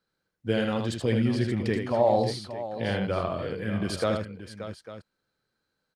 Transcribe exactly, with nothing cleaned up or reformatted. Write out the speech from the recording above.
then I'll just play music and take calls and uh, and discuss.